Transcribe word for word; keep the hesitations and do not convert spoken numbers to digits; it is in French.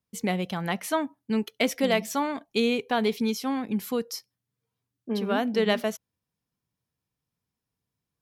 mais avec un accent. Donc, est-ce que mmh. l'accent est, par définition, une faute, mmh. tu vois, de mmh. la façon